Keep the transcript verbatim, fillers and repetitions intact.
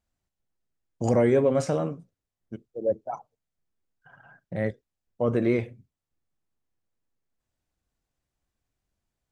قريبة مثلا. يبقى بتاع. ماشي. فاضل ايه؟